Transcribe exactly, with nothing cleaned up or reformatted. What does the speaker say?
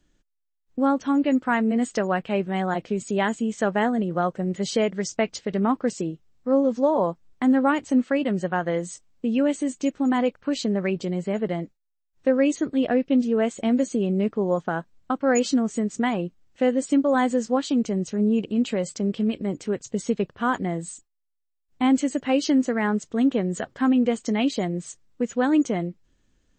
While Tongan Prime Minister Waqave Siasi Sovaleni welcomed the shared respect for democracy, rule of law, and the rights and freedoms of others, the U S's diplomatic push in the region is evident. The recently opened U S Embassy in Nuku'alofa, operational since May, further symbolizes Washington's renewed interest and commitment to its Pacific partners. Anticipation surrounds Blinken's upcoming destinations, with Wellington,